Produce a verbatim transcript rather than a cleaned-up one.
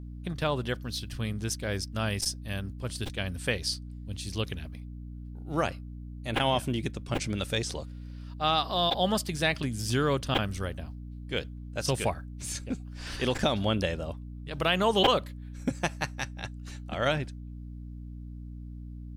I can tell the difference between this guy's nice and punch this guy in the face when she's looking at me. Right. And how often do you get the punch him in the face look? Uh, uh, almost exactly zero times right now. Good. That's so good. far. Yeah. It'll come one day, though. Yeah, but I know the look. All right.